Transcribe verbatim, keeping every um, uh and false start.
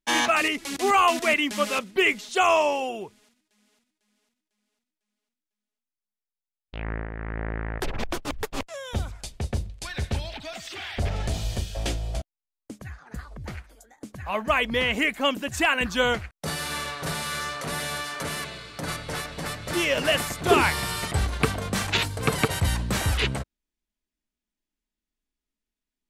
Everybody, we're all waiting for the big show! All right, man, here comes the challenger. Yeah, let's start.